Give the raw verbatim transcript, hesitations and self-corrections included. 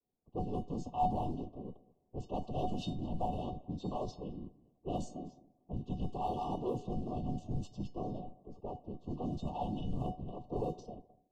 Bewährtes Rateangebot. Es gab drei verschiedene Varianten zum Auswählen. Erstens ein digitaler Abo für neunundfünfzig Dollar. Das gab dir Zugang zu allen Inhalten auf der Website.